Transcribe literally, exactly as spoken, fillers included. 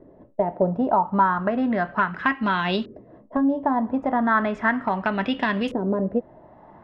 แต่ผลที่ออกมาไม่ได้เหนือความคาดหมายทั้งนี้การพิจารณาในชั้นของกรรมาธิการวิสามัญพิ